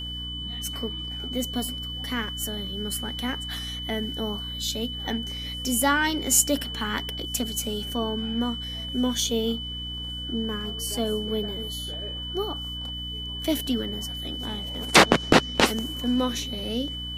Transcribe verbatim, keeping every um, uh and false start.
it's called, this person's called Cat, so he must like cats, um, or she. Um, design a sticker pack activity for Mo Moshi Magso winners. What? fifty winners, I think. I have no idea. Um, for Moshi.